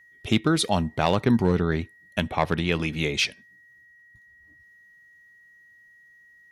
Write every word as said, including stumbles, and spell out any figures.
Papers on Baloch Embroidery and Poverty Alleviation.